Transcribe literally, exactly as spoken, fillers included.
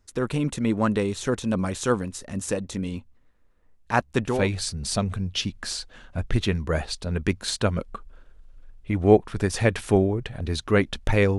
There came to me one day certain of my servants, and said to me, at the door, face and sunken cheeks, a pigeon breast and a big stomach. He walked with his head forward, and his great pale